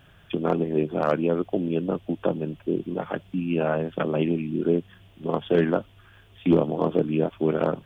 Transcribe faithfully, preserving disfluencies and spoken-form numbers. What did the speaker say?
de esa área recomiendan justamente las actividades al aire libre, no hacerlas si vamos a salir afuera